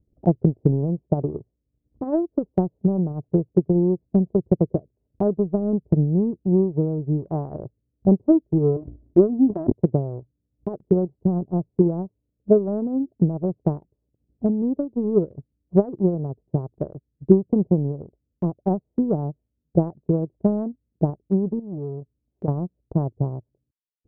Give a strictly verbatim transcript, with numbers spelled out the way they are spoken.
of continuing studies. Our professional master's degrees and certificates are designed to meet you where you are and take you where you want to go. At Georgetown S C S, the learning never stops, and neither do you. Write your next chapter. Be continued at s c s dot georgetown dot e d u slash podcast.